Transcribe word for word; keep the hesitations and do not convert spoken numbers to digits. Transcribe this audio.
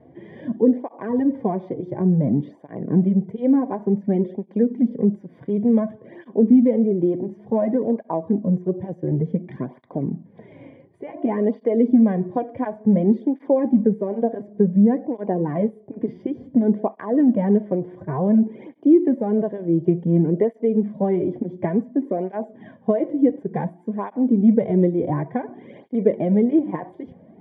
Und vor allem forsche ich am Menschsein, an dem Thema, was uns Menschen glücklich und zufrieden macht und wie wir in die Lebensfreude und auch in unsere persönliche Kraft kommen. Sehr gerne stelle ich in meinem Podcast Menschen vor, die Besonderes bewirken oder leisten, Geschichten und vor allem gerne von Frauen, die besondere Wege gehen. Und deswegen freue ich mich ganz besonders, heute hier zu Gast zu haben, die liebe Emily Erker. Liebe Emily, herzlich willkommen.